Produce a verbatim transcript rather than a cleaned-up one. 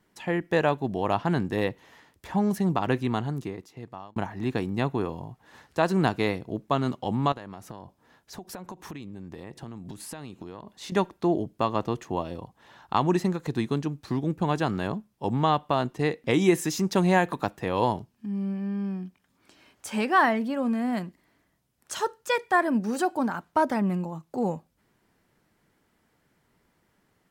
살 빼라고 뭐라 하는데 평생 마르기만 한 게 제 마음을 알 리가 있냐고요. 짜증나게 오빠는 엄마 닮아서 속상 커플이 있는데 저는 무쌍이고요. 시력도 오빠가 더 좋아요. 아무리 생각해도 이건 좀 불공평하지 않나요? 엄마 아빠한테 에이에스 신청해야 할 것 같아요. 음, 제가 알기로는 첫째 딸은 무조건 아빠 닮는 것 같고